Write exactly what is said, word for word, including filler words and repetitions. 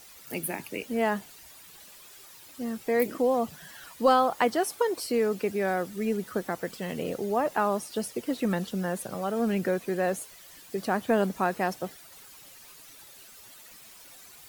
Exactly. Yeah. Yeah, very cool. Well, I just want to give you a really quick opportunity. What else, just because you mentioned this, and a lot of women go through this, we've talked about it on the podcast before.